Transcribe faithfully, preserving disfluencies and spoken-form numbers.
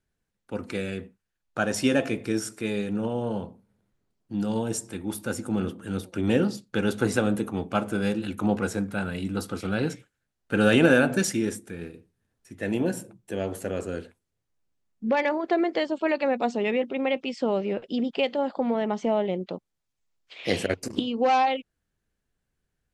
porque pareciera que, que es que no, no este, gusta así como en los, en los primeros, pero es precisamente como parte de él, el cómo presentan ahí los personajes. Pero de ahí en adelante, sí, este, si te animas, te va a gustar, vas a ver. Bueno, justamente eso fue lo que me pasó. Yo vi el primer episodio y vi que todo es como demasiado lento. Exacto. Igual